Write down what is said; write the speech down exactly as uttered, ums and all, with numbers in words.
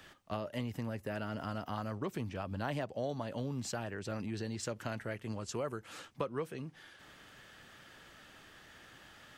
uh, anything like that on on a, on a roofing job. And I have all my own siders. I don't use any subcontracting whatsoever. But roofing,